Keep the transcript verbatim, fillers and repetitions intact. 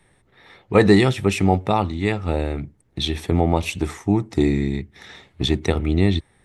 Ouais, d'ailleurs, tu vois, tu m'en parles hier, euh, j'ai fait mon match de foot et j'ai terminé.